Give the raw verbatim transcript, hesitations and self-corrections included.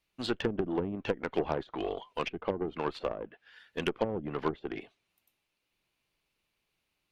Students attended Lane Technical High School on Chicago's North Side and DePaul University.